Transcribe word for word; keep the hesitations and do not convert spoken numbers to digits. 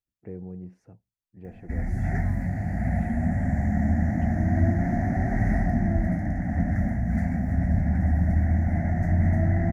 Premonição. Já chegou a assistir?